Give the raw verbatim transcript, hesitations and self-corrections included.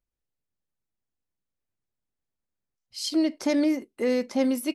Şimdi temiz e, temizlik